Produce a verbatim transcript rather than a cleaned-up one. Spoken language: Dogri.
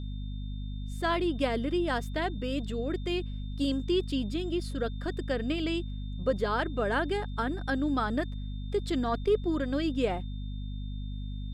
साढ़ी गैलरी आस्तै बेजोड़ ते कीमती चीजें गी सुरक्खत करने लेई बजार बड़ा गै अनअनुमानत ते चनौतीपूर्ण होई गेआ ऐ।